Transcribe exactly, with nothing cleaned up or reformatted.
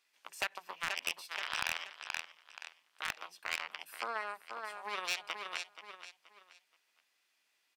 except for my H D I. That was great. My fur was really, really, really, really.